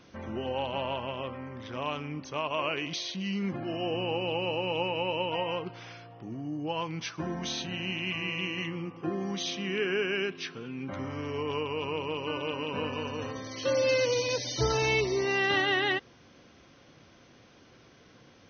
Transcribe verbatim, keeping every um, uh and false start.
光燃在心窝，不忘初心，不懈笙歌。